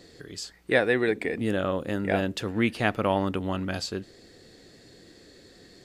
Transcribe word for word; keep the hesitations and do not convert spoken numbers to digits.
series. Yeah, they really good. You know, and yeah. then to recap it all into one message.